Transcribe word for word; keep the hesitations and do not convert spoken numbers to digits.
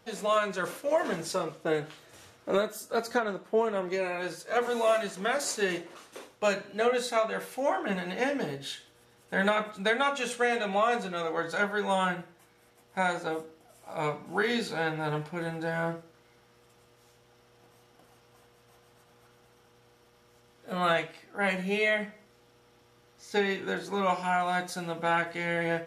These lines are forming something, and that's that's kind of the point I'm getting at. Is every line is messy, but notice how they're forming an image. They're not they're not just random lines. In other words, every line has a a reason that I'm putting down. And like right here, see, there's little highlights in the back area.